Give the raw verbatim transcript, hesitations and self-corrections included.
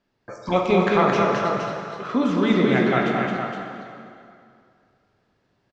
Fucking contract. Who's reading that contract?